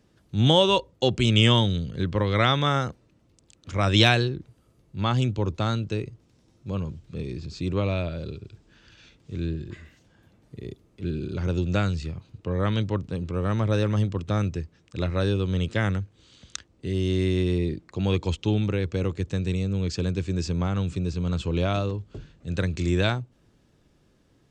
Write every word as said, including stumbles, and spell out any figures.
Modo Opinión, el programa radial más importante, bueno, eh, sirva la, el, el, el, la redundancia, el programa, import, el programa radial más importante de la radio dominicana. Eh, como de costumbre, espero que estén teniendo un excelente fin de semana, un fin de semana soleado, en tranquilidad.